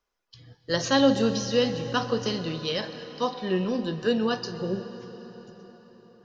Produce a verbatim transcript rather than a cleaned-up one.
La salle audiovisuelle du Parc Hôtel de Hyères porte le nom de Benoît Groult.